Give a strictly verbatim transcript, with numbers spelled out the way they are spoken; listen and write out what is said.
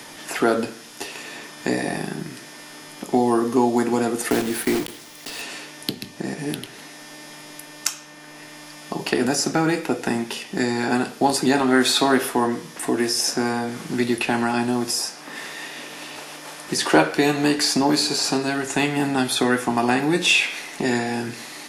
thread, um, or go with whatever thread you feel. Uh, okay, that's about it, I think. Uh, and once again, I'm very sorry for for this uh, video camera. I know it's it's crappy and makes noises and everything, and I'm sorry for my language. Uh,